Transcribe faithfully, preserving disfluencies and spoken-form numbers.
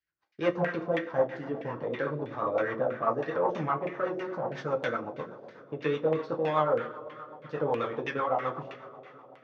A thirty five five G যে ফোনটা এটা কিন্তু ভালো, আর এটার বাজেট এটা অবশ্য মার্কেট প্রাইস হচ্ছে আঠাশ হাজার টাকার মতো, কিন্তু এটা হচ্ছে তোমার যেটা বললাম এটা যদি আবার আমরা